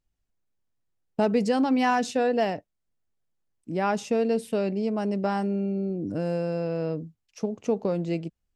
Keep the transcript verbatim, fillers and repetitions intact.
Tabii canım ya şöyle ya şöyle söyleyeyim hani ben e, çok çok önce gittim.